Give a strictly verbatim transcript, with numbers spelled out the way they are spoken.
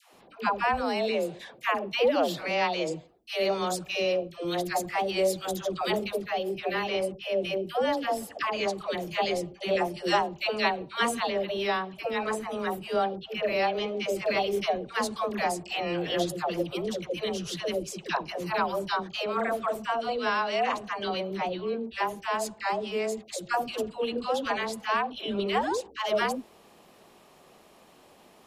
Papá Noeles, carteros reales. Queremos que nuestras calles, nuestros comercios tradicionales, eh, de todas las áreas comerciales de la ciudad tengan más alegría, tengan más animación y que realmente se realicen más compras en los establecimientos que tienen su sede física en Zaragoza. Hemos reforzado y va a haber hasta noventa y una plazas, calles, espacios públicos van a estar iluminados. Además,